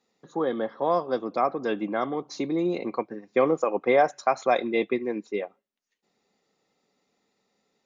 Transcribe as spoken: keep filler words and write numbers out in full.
Fue el mejor resultado del Dinamo Tbilisi en competiciones europeas tras la independencia.